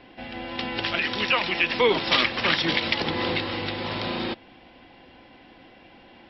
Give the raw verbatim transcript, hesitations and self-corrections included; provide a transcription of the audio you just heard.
Allez-vous-en, vous êtes fous. Enfin, Dieu.